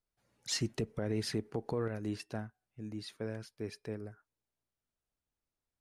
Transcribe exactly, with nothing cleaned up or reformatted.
Si te parece poco realista el disfraz de Stella